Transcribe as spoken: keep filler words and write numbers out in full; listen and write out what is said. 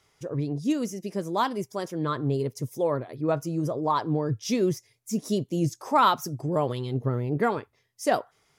are being used is because a lot of these plants are not native to Florida. You have to use a lot more juice to keep these crops growing and growing and growing. So